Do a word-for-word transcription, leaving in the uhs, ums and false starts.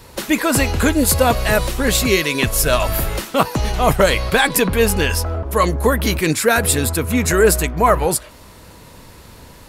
because it couldn't stop appreciating itself. All right, back to business. From quirky contraptions to futuristic marvels,